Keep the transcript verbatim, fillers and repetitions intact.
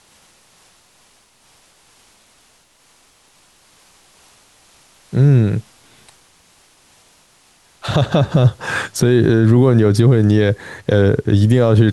嗯，哈哈哈。所以，呃如果你有机会，你也呃一定要去